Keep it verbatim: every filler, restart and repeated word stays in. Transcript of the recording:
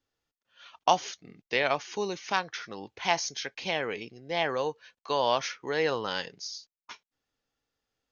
Often they are fully functional passenger-carrying narrow gauge rail lines.